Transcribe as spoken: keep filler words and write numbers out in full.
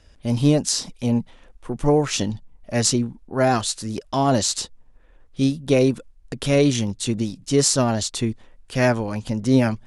and hence in proportion as he roused the honest, he gave occasion to the dishonest to cavil and condemn